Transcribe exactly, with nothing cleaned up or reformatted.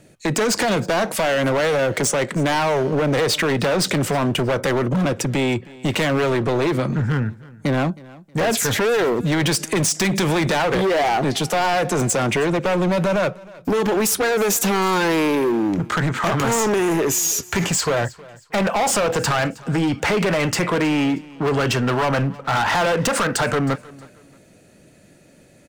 It does kind of backfire in a way, though, because like now when the history does conform to what they would want it to be, you can't really believe them, mm-hmm. you know? That's, That's true. true. You would just instinctively doubt it. Yeah. It's just, ah, it doesn't sound true. They probably made that up. No, but we swear this time. Pretty promise. I promise. Pinky swear. And also at the time, the pagan antiquity religion, the Roman, uh, had a different type of